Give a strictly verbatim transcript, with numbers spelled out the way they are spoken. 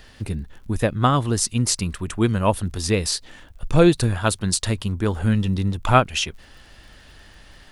Lincoln, with that marvellous instinct which women often possess, opposed her husband's taking Bill Herndon into partnership.